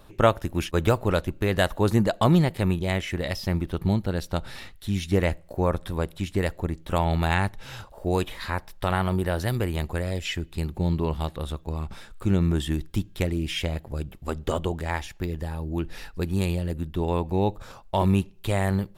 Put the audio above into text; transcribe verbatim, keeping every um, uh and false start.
praktikus vagy gyakorlati példát hozni, de ami nekem így elsőre eszembe jutott, mondtad ezt a kisgyerekkort, vagy kisgyerekkori traumát, hogy hát talán amire az ember ilyenkor elsőként gondolhat, azok a különböző tikkelések, vagy, vagy dadogás például, vagy ilyen jellegű dolgok, amiken